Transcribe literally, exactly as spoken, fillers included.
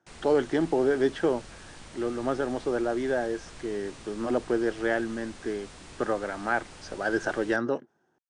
todo el tiempo. De, de hecho, lo, lo más hermoso de la vida es que pues, no la puedes realmente programar, se va desarrollando